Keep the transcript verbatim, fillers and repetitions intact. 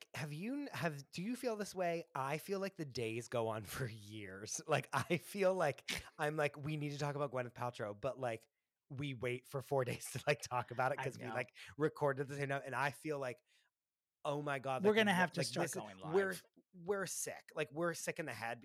have you, have, do you feel this way? I feel like the days go on for years. Like, I feel like I'm like, we need to talk about Gwyneth Paltrow, but like, we wait for four days to like talk about it because we like recorded the same time. And I feel like, oh my God, we're like, going to have to like, start this, going live. We're, we're sick. Like we're sick in the head.